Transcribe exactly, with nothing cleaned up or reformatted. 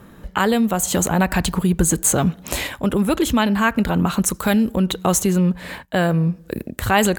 allem, was ich aus einer Kategorie besitze. Und um wirklich mal einen Haken dran machen zu können und aus diesem ähm, Kreisel